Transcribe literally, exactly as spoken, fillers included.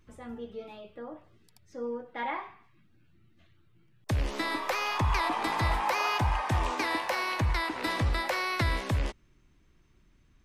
sa video na ito. So, tara!